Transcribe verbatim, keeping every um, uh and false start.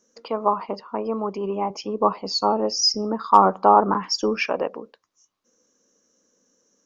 که واحدهای مدیریتی با حصار سیم خاردار محصور شده بود.